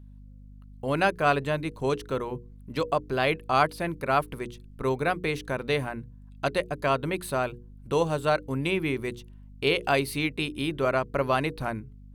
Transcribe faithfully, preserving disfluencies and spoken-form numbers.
ਉਹਨਾਂ ਕਾਲਜਾਂ ਦੀ ਖੋਜ ਕਰੋ ਜੋ ਅਪਲਾਈਡ ਆਰਟਸ ਐਂਡ ਕਰਾਫਟਸ ਵਿੱਚ ਪ੍ਰੋਗਰਾਮ ਪੇਸ਼ ਕਰਦੇ ਹਨ ਅਤੇ ਅਕਾਦਮਿਕ ਸਾਲ ਦੋ ਹਜ਼ਾਰ ਉੱਨੀ ਵੀਹ ਵਿੱਚ ਏ ਆਈ ਸੀ ਟੀ ਈ ਦੁਆਰਾ ਪ੍ਰਵਾਨਿਤ ਹਨ।